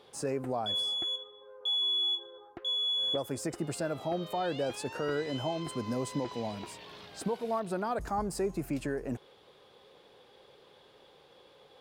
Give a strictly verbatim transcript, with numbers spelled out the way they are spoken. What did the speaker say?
save lives. Roughly sixty percent of home fire deaths occur in homes with no smoke alarms. Smoke alarms are not a common safety feature in